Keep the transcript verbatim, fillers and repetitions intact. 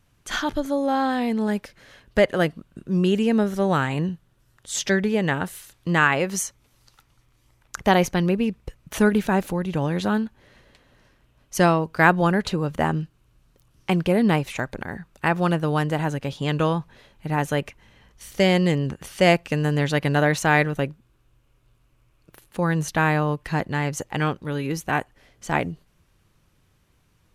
top of the line, like, but like medium of the line, sturdy enough knives that I spend maybe thirty-five dollars, forty dollars on. So grab one or two of them and get a knife sharpener. I have one of the ones that has like a handle. It has like thin and thick, and then there's like another side with like foreign style cut knives. I don't really use that side.